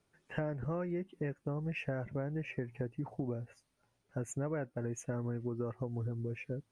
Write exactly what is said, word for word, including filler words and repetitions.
تنها یک اقدام شهروند شرکتی خوب است، پس نباید برای سرمایه‌گذارها مهم باشد.